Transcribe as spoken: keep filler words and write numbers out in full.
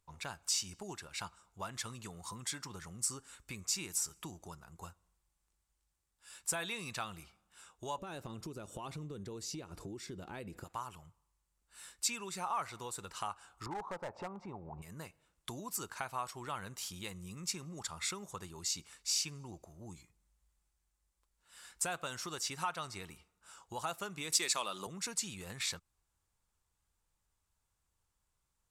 网站起步者上完成永恒支柱的融资，并借此渡过难关。在另一章里，我拜访住在华盛顿州西雅图市的埃里克·巴隆，记录下二十多岁的他如何在将近五年内独自开发出让人体验宁静牧场生活的游戏《星露谷物语》。在本书的其他章节里，我还分别介绍了龙之纪元神